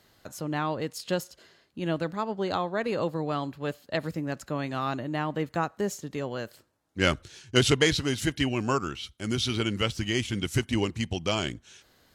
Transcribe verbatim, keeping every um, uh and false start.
So now it's just, you know, they're probably already overwhelmed with everything that's going on, and now they've got this to deal with. Yeah. So basically it's fifty-one murders, and this is an investigation to fifty-one people dying.